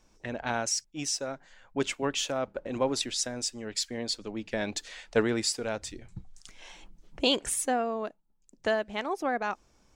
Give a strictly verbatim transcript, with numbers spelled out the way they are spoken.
and ask Isa, which workshop and what was your sense and your experience of the weekend that really stood out to you? Thanks. So the panels were about